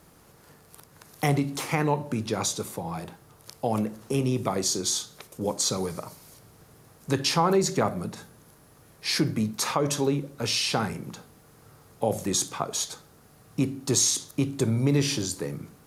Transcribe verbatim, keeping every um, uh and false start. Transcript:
And it cannot be justified on any basis whatsoever. The Chinese government should be totally ashamed of this post. It, dis- it diminishes them